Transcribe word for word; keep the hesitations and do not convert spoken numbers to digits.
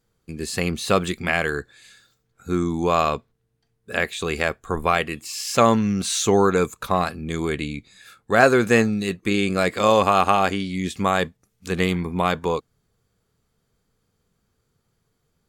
the same subject matter who uh, actually have provided some sort of continuity rather than it being like, oh, haha, he used my the name of my book.